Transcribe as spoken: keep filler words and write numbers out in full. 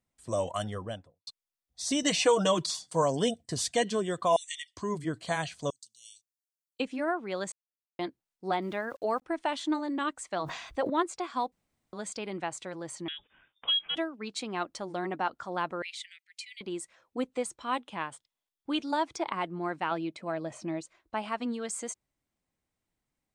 flow on your rentals. See the show notes for a link to schedule your call and improve your cash flow today. If you're a real estate agent, lender, or professional in Knoxville that wants to help real estate investor listeners, consider reaching out to learn about collaboration opportunities with this podcast. We'd love to add more value to our listeners by having you assist